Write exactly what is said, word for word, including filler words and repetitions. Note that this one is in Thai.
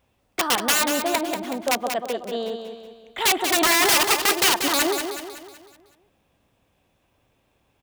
ก่อนหน้านี้ก็ยังเห็นทำตัวปกติดีใครจะไปรู้หรอว่าเขาทำแบบนั้น